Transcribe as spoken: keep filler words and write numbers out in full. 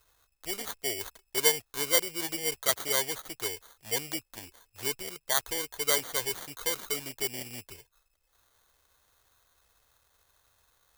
Police post এবং treasury building এর কাছে অবস্থিত মন্দিরটি জটিল পাথর খোদাই সহ শিখর শৈলীতে নির্মিত।